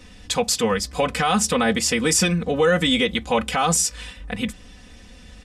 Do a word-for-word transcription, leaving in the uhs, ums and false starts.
Top Stories podcast on A B C Listen or wherever you get your podcasts, and hit